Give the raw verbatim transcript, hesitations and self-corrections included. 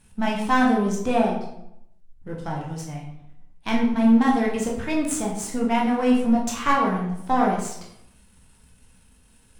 "My father is dead," replied José, "and my mother is a princess who ran away from a tower in the forest."